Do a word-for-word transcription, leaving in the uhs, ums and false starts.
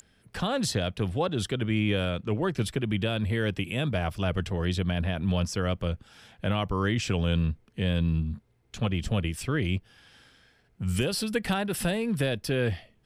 concept of what is going to be uh, the work that's going to be done here at the M B A F laboratories in Manhattan once they're up uh, and operational in in twenty twenty-three. This is the kind of thing that uh,